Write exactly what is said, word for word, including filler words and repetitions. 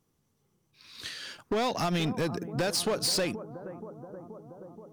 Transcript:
Well, I mean, that's what Satan...